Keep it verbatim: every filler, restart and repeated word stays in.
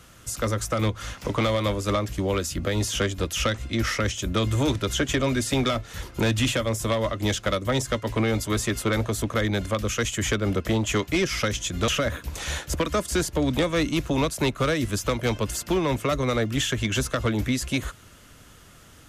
Z Kazachstanu pokonała Nowozelandki Wallace i Baines sześć do trzech i sześć do dwóch. Do trzeciej rundy singla dziś awansowała Agnieszka Radwańska, pokonując Łesię Curenko z Ukrainy dwa do sześciu, siedem do pięciu i sześć do trzech. Sportowcy z południowej i północnej Korei wystąpią pod wspólną flagą na najbliższych Igrzyskach Olimpijskich